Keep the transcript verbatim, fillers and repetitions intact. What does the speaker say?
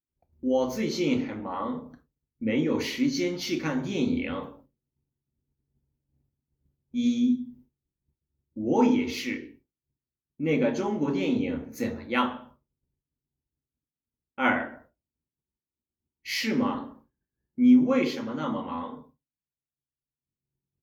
我最近很忙，没有时间去看电影。一，我也是，那个中国电影怎么样？二，是吗？你为什么那么忙？